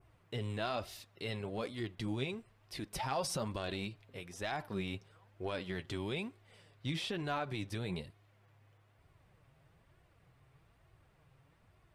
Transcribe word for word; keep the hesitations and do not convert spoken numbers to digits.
enough in what you're doing to tell somebody exactly what you're doing, you should not be doing it.